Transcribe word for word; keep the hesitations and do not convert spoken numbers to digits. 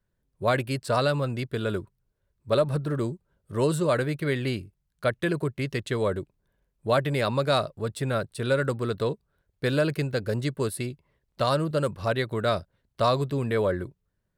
వాడికి చాలామంది పిల్లలు. బలభద్రుడు రోజూ అడవికి వెళ్ళి కట్టెలు కొట్టి తెచ్చేవాడు. వాటిని అమ్మగా వచ్చిన చిల్లర డబ్బులతో పిల్లలకింత గంజి పోసి తానూ తన భార్య కూడా తాగుతూ ఉండేవాళ్ళు.